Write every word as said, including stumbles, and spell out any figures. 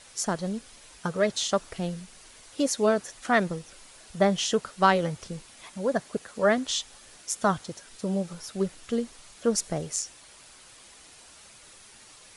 Suddenly a great shock came. His world trembled, then shook violently, and with a quick wrench started to move swiftly through space.